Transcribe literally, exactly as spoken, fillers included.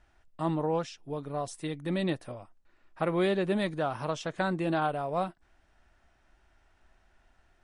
ئەمڕۆژ وەک ڕاستیەک دەمێنێتەوە. هەر بۆیە لە دەمێکدا هەڕەشەکان دێنە ئاراوە